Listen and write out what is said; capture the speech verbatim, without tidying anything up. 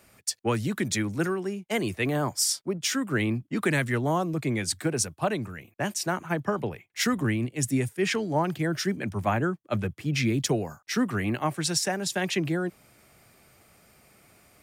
Well, you can do literally anything else. With TruGreen, you can have your lawn looking as good as a putting green. That's not hyperbole. TruGreen is the official lawn care treatment provider of the P G A Tour. TruGreen offers a satisfaction guarantee.